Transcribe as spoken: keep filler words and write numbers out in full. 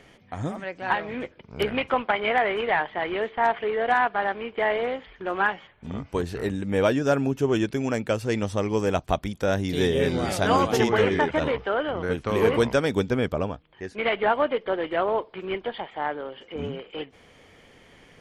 Ajá. Hombre, claro. A mí, es mi compañera de vida, o sea, yo esa freidora para mí ya es lo más. Pues él me va a ayudar mucho porque yo tengo una en casa y no salgo de las papitas y sí, del bueno. sándwichito. No, pero puedes hacer de todo. De todo. Pues, cuéntame, cuéntame, Paloma. Mira, yo hago de todo, yo hago pimientos asados, ¿Mm? eh, el